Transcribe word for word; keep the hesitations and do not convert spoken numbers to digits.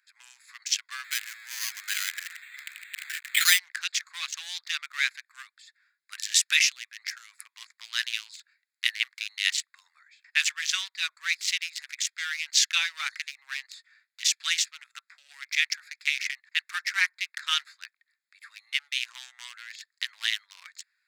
has moved from suburban and rural America. The trend cuts across all demographic groups, but has especially been true for both millennials and empty nest boomers. As a result, our great cities have experienced skyrocketing rents, displacement of the poor, gentrification, and protracted conflict between NIMBY homeowners and landlords.